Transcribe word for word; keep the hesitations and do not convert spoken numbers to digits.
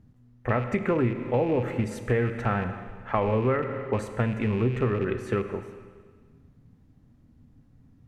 Practically all of his spare time, however, was spent in literary circles.